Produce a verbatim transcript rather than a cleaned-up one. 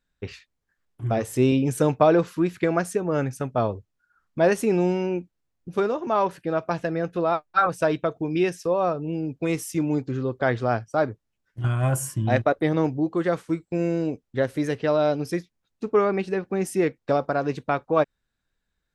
Hum. Passei em São Paulo, eu fui e fiquei uma semana em São Paulo. Mas assim, não não foi normal. Fiquei no apartamento lá, eu saí para comer só, não conheci muitos locais lá, sabe? Ah, Aí sim. para Pernambuco eu já fui com, já fiz aquela, não sei se tu provavelmente deve conhecer, aquela parada de pacote.